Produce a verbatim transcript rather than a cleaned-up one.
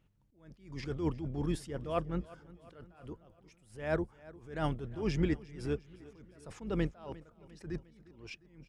O antigo jogador do Borussia Dortmund, contratado a custo zero no verão de dois mil e treze, foi peça fundamental para a conquista de títulos em um